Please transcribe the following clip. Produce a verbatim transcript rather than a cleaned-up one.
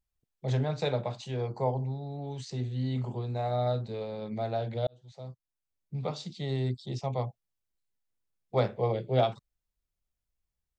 Moi, j'aime bien, tu sais, la partie euh, Cordoue, Séville, Grenade, euh, Malaga, tout ça. Une partie qui est, qui est sympa. Ouais, ouais, ouais, ouais. Après,